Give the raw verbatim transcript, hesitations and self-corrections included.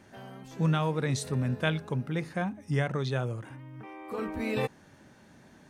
Una obra instrumental compleja y arrolladora.